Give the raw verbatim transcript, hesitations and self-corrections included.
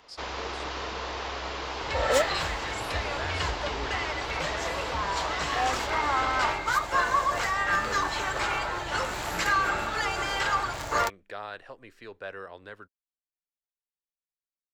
God, help me feel better. I'll never